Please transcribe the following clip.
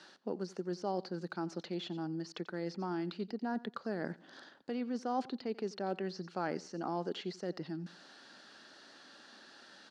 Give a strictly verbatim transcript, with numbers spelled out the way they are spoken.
what was the result of the consultation on Mister Gray's mind, he did not declare, but he resolved to take his daughter's advice in all that she said to him.